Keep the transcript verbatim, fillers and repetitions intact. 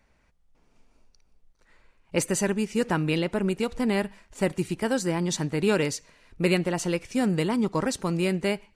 Este servicio también le permite obtener certificados de años anteriores, mediante la selección del año correspondiente